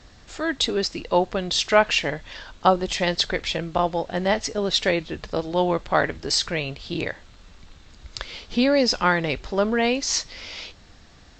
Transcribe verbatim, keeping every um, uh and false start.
referred to as the open structure of the transcription bubble, and that's illustrated to the lower part of the screen here. Here is R N A polymerase.